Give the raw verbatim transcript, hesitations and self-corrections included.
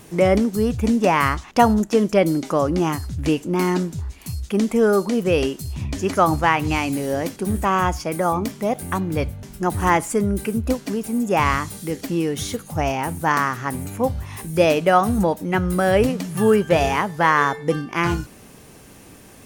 đến quý thính giả trong chương trình Cổ nhạc Việt Nam. Kính thưa quý vị, chỉ còn vài ngày nữa chúng ta sẽ đón Tết âm lịch. Ngọc Hà xin kính chúc quý thính giả được nhiều sức khỏe và hạnh phúc để đón một năm mới vui vẻ và bình an.